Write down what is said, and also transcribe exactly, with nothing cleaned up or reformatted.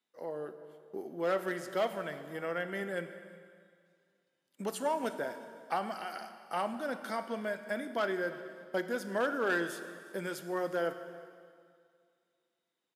or wherever he's governing, you know what I mean? And what's wrong with that? I'm I, I'm going to compliment anybody that, like, there's murderers in this world that have